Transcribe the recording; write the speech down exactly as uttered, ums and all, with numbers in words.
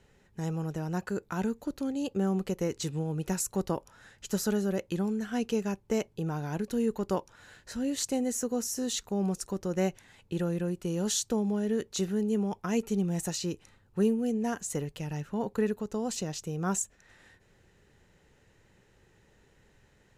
ないものではなく、あることに目を向けて自分を満たすこと、人それぞれいろんな背景があって今があるということ、そういう視点で過ごす思考を持つことで、いろいろいてよしと思える自分にも相手にも優しいウィンウィンなセルフケアライフを送れることをシェアしています。